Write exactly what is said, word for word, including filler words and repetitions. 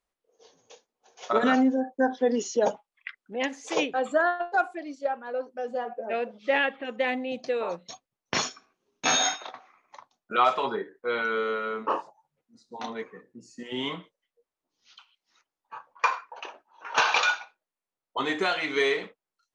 Bon anniversaire, Félicia. Merci. Mazal tov, Félicia. Mazal tov. Toda, toda, Nito. Alors, attendez. Euh, on est ici. On était arrivé